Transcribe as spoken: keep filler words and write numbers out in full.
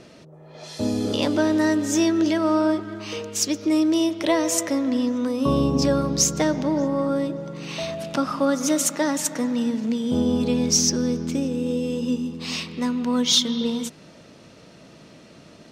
Небо над землей, цветными красками мы идем с тобой в поход за сказками в мире суеты. Нам больше мест.